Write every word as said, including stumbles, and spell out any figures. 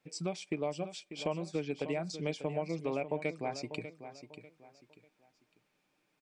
Aquests dos filòsofs són els vegetarians més famosos de l'època clàssica.